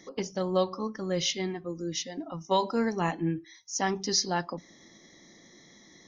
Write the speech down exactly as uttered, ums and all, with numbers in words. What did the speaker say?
is the local Galician evolution of Vulgar Latin "Sanctus Laco".